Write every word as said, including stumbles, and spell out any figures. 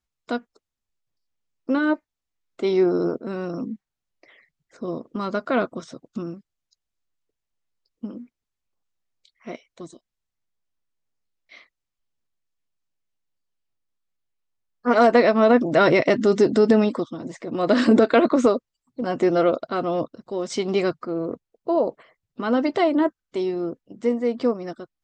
たなっていう、うん。そう。まあ、だからこそ、うん。うん。はい、どうぞ。あ、あだから、まあ、だ、だいや、いやどうで、どうでもいいことなんですけど、まあ、だ、だからこそ、なんて言うんだろう、あの、こう、心理学を学びたいなっていう、全然興味なかった。